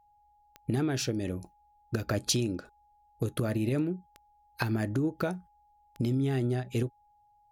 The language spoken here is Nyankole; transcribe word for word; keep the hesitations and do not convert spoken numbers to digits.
n'amashomero gakakinga otwariremu amaduuka n'emyanya eri